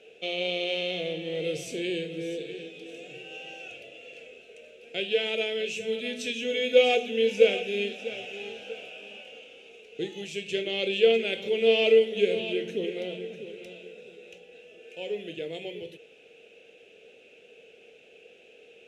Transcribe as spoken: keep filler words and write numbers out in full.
رسید اگر همش بودی چجوری داد میزدی؟ بی گوشه کناری یا نکنه آروم گریه کنه. آروم میگم اما